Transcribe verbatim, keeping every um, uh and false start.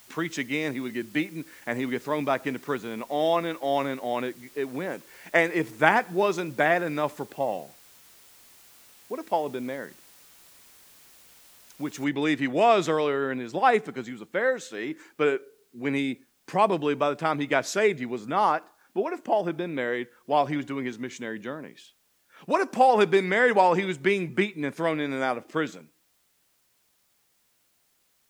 preach again, he would get beaten, and he would get thrown back into prison. And on and on and on it, it went. And if that wasn't bad enough for Paul, what if Paul had been married? Which we believe he was earlier in his life because he was a Pharisee, but when he probably, by the time he got saved, he was not. But what if Paul had been married while he was doing his missionary journeys? What if Paul had been married while he was being beaten and thrown in and out of prison?